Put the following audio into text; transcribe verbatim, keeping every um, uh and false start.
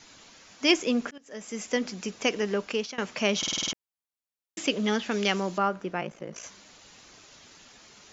This includes a system to detect the location of casualties using signals from their mobile devices.